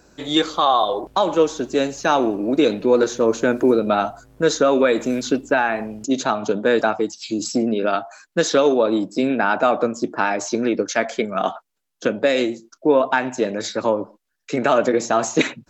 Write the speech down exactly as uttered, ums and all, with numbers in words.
一号澳洲时间下午五点多的时候宣布的嘛，那时候我已经是在机场准备搭飞机去悉尼了。那时候我已经拿到登机牌，行李都 check in 了，准备过安检的时候听到了这个消息。